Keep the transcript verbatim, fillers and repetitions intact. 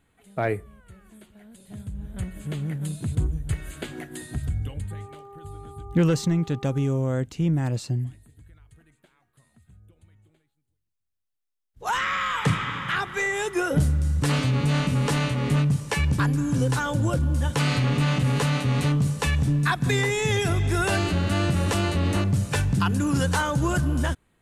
Bye. You're listening to W O R T Madison. Wow, I feel good. I knew that I wouldn't. I feel good. I knew that I wouldn't.